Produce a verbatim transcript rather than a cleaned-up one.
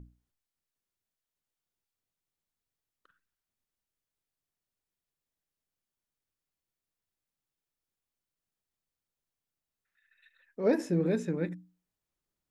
Ouais, c'est vrai, c'est vrai.